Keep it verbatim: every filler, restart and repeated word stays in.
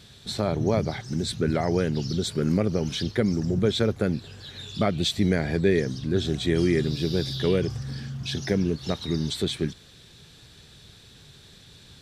صار واضح بالنسبة للعوان وبالنسبة للمرضى، ومش نكملوا مباشرة بعد الاجتماع هذايا باللجنة الجهوية لمجابهة الكوارث، مش نكملوا نتنقلوا للمستشفى.